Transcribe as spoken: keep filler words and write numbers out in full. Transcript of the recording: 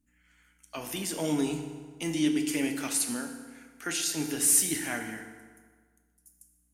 Of these only, India became a customer, purchasing the Sea Harrier.